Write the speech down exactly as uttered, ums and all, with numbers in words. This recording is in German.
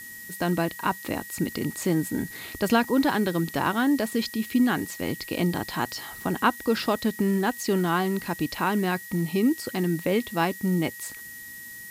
es dann bald abwärts mit den Zinsen. Das lag unter anderem daran, dass sich die Finanzwelt geändert hat. Von abgeschotteten nationalen Kapitalmärkten hin zu einem weltweiten Netz.